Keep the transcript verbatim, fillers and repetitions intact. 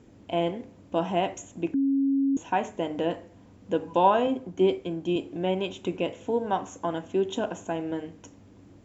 And, perhaps because of his high standard, the boy did indeed manage to get full marks on a future assignment